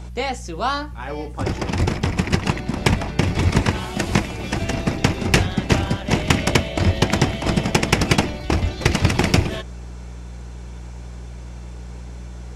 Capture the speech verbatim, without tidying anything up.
ですわ。I will punch you.